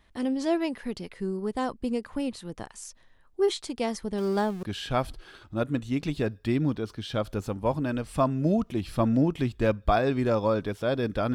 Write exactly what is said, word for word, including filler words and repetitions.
an observing critic who, without being acquainted with us, wished to guess whether love geschafft und hat mit jeglicher Demut es geschafft, dass am Wochenende vermutlich, vermutlich der Ball wieder rollt. Es sei denn, dann